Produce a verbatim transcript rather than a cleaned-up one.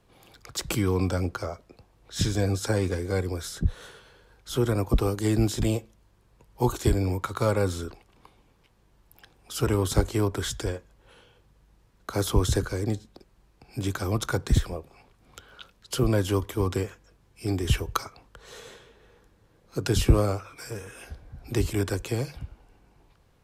地球温暖化、自然災害があります。それらのことは現実に起きているにもかかわらず、それを避けようとして仮想世界に時間を使ってしまう、そんな状況でいいんでしょうか。私は、えー、できるだけ